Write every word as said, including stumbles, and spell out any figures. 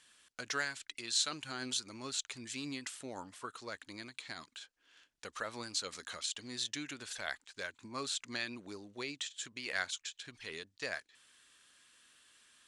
A draft is sometimes the most convenient form for collecting an account. The prevalence of the custom is due to the fact that most men will wait to be asked to pay a debt.